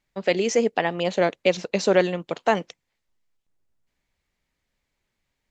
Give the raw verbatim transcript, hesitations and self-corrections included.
son felices y para mí eso, era- eso, eso era lo importante.